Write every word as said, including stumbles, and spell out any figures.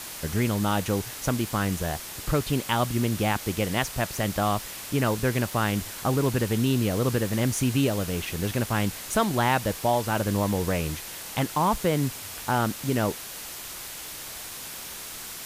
adrenal nodule, somebody finds a protein albumin gap, they get an S P E P sent off, you know, they're going to find a little bit of anemia, a little bit of an M C V elevation. There's going to find some lab that falls out of the normal range. And often, um, you know,